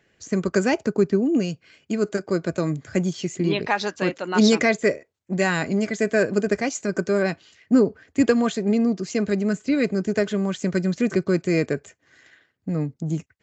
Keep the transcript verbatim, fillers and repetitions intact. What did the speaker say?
Всем показать, какой ты умный, и вот такой потом ходить Мне счастливый. кажется, Вот. это И мне наша кажется, да, и мне кажется, это вот это качество, которое, ну, ты-то можешь минуту всем продемонстрировать, но ты также можешь всем продемонстрировать, какой ты этот, ну, ди